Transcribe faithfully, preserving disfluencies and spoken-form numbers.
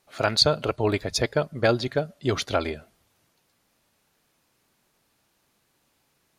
França, República Txeca, Bèlgica i Austràlia.